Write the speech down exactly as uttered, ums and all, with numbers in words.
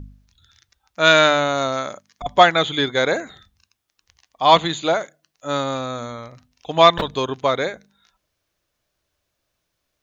அப்பா என்ன சொல்லியிருக்காரு, ஆஃபீஸில் குமார்னு ஒருத்தர் இருப்பார்,